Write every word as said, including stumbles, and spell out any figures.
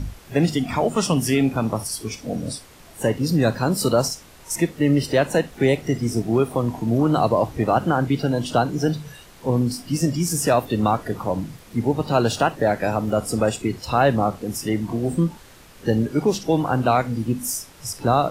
wenn ich den kaufe, schon sehen kann, was es für Strom ist. Seit diesem Jahr kannst du das. Es gibt nämlich derzeit Projekte, die sowohl von Kommunen, aber auch privaten Anbietern entstanden sind, und die sind dieses Jahr auf den Markt gekommen. Die Wuppertaler Stadtwerke haben da zum Beispiel Talmarkt ins Leben gerufen, denn Ökostromanlagen, die gibt's, ist klar,